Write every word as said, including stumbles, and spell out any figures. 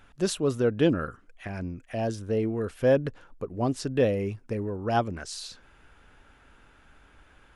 This was their dinner, and as they were fed but once a day, they were ravenous.